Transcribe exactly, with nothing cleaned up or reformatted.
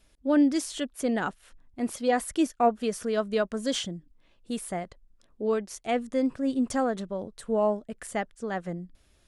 One district's enough, and Sviazhsky's obviously of the opposition, he said, words evidently intelligible to all except Levin.